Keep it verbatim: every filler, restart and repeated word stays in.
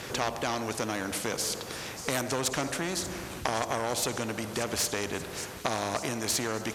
top down with an iron fist. And those countries uh, are also going to be devastated uh, in this era.